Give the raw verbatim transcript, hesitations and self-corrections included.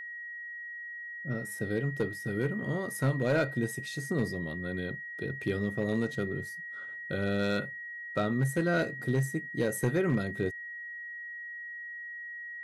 Ha, severim tabii severim ama sen bayağı klasik işçisin o zaman. Hani pi- piyano falan da çalıyorsun. Ee, Ben mesela klasik ya severim ben klasik.